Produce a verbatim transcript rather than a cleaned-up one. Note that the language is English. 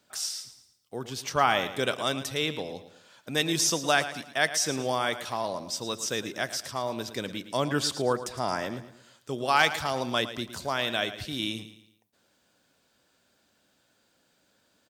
or just try it. Go to untable, and then you select the X and Y column. So let's say the X column is going to be underscore time. The Y column might be client I P.